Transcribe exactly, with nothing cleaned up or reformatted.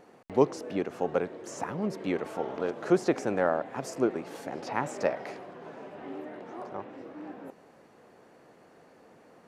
It looks beautiful, but it sounds beautiful. The acoustics in there are absolutely fantastic.